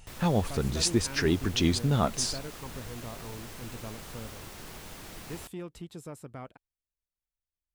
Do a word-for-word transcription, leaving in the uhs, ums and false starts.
How often does this tree produce nuts? Better comprehend our own and develop further. This field teaches us about